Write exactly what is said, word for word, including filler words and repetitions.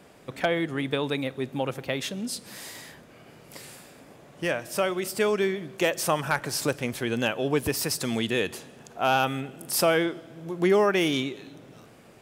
code, rebuilding it with modifications? Yeah, so we still do get some hackers slipping through the net, or with this system we did. Um, so we already